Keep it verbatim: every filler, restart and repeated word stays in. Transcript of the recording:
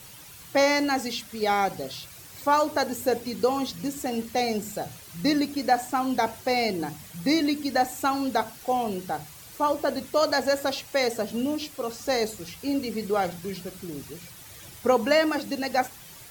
penas expiadas, falta de certidões de sentença, de liquidação da pena, de liquidação da conta, falta de todas essas peças nos processos individuais dos reclusos, problemas de negação